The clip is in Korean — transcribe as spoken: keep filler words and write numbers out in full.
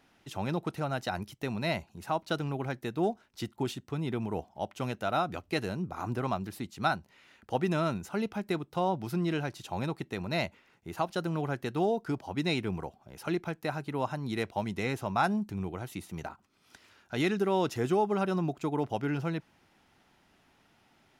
정해놓고 태어나지 않기 때문에 이 사업자 등록을 할 때도 짓고 싶은 이름으로 업종에 따라 몇 개든 마음대로 만들 수 있지만 법인은 설립할 때부터 무슨 일을 할지 정해놓기 때문에 이 사업자 등록을 할 때도 그 법인의 이름으로 설립할 때 하기로 한 일의 범위 내에서만 등록을 할 수 있습니다. 예를 들어 제조업을 하려는 목적으로 법인을 설립